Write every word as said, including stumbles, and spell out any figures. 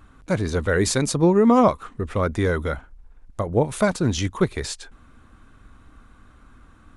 "That is a very sensible remark," replied the ogre. "But what fattens you quickest?"